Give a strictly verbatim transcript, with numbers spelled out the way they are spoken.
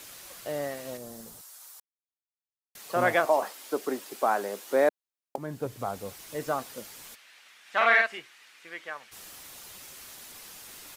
Eh... Ciao ragazzi. Host principale per Momento Sbago. Esatto. Ciao ragazzi, ci vediamo.